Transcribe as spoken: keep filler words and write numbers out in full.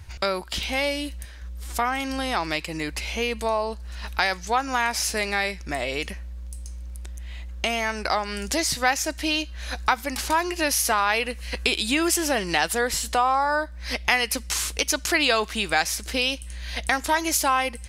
Okay, finally I'll make a new table. I have one last thing I made. And um, this recipe, I've been trying to decide. It uses a nether star, and it's a it's a pretty O P recipe. And I'm trying to decide